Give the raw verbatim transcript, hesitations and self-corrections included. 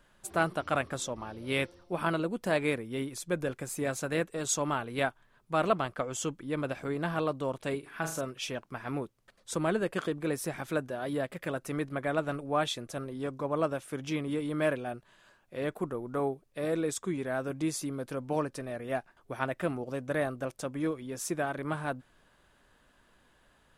astaanta qaranka Soomaaliyeed waxaana lagu taageerayay isbeddelka siyaasadeed ee Soomaaliya baarlamaanka cusub iyo madaxweynaha la doortay Xasan Sheekh Maxamuud. Soomaalida ka qaybgalaysay xafladda ayaa ka kala timid magaaladan Washington iyo gobollada Virginia iyo Maryland ee ku dhow dhow ee la isku yiraahdo D C Metropolitan Area waxaana ka muuqday dareen daltabyo iyo sida arrimaha